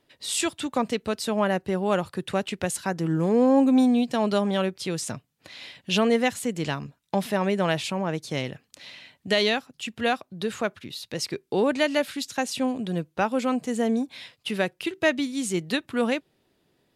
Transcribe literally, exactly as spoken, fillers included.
Surtout quand tes potes seront à l'apéro alors que toi, tu passeras de longues minutes à endormir le petit au sein. J'en ai versé des larmes, enfermée dans la chambre avec Yael. D'ailleurs, tu pleures deux fois plus parce que, au-delà de la frustration de ne pas rejoindre tes amis, tu vas culpabiliser de pleurer